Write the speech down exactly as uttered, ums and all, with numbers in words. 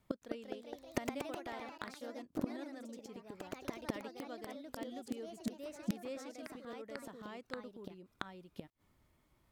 ഉത്രയിലെ തന്റെ കൊട്ടാരം അശോകൻ പുനർനിർമ്മിച്ചിരിക്കുക തടിക്ക് പകരം കല്ലുപയോഗിച്ചും വിദേശ ശില്പികളുടെ സഹായത്തോടു കൂടിയും ആയിരിക്കാം.